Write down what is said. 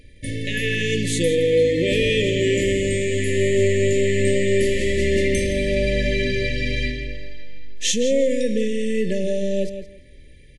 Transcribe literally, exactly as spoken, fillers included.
And so will you. Sure I may not